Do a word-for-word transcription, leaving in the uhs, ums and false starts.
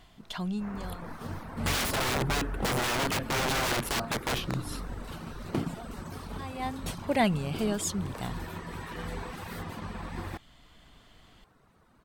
경인년. 하얀 호랑이의 해였습니다.